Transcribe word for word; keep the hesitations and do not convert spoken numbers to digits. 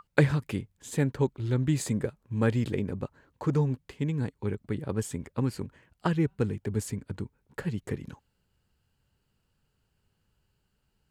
ꯑꯩꯍꯥꯛꯀꯤ ꯁꯦꯟꯊꯣꯛ ꯂꯝꯕꯤꯁꯤꯡꯒ ꯃꯔꯤ ꯂꯩꯅꯕ ꯈꯨꯗꯣꯡꯊꯤꯅꯤꯡꯉꯥꯏ ꯑꯣꯏꯔꯛꯄ ꯌꯥꯕꯁꯤꯡ ꯑꯃꯁꯨꯡ ꯑꯔꯦꯞꯄ ꯂꯩꯇꯕꯁꯤꯡ ꯑꯗꯨ ꯀꯔꯤ-ꯀꯔꯤꯅꯣ ?